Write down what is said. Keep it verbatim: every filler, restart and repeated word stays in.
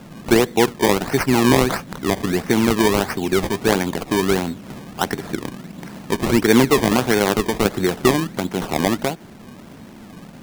que por cuadragésimo mes la afiliación médica a la Seguridad Social en Castilla y León ha crecido. Estos incrementos además se agregaron costos de afiliación, tanto en Salamanca